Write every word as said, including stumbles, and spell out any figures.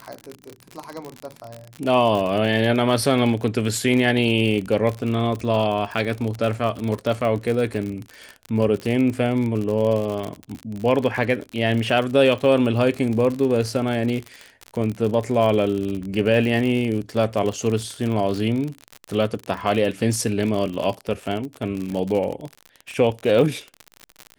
تطلع حاجة مرتفعة يعني. اه يعني انا مثلا لما كنت في الصين يعني جربت ان انا اطلع حاجات مرتفع مرتفع وكده، كان مرتين فاهم اللي هو برضه حاجات يعني مش عارف ده يعتبر من الهايكنج برضه، بس انا يعني كنت بطلع على الجبال يعني، وطلعت على سور الصين العظيم، طلعت بتاع حوالي ألفين سلمة ولا اكتر فاهم، كان الموضوع شوك اوي.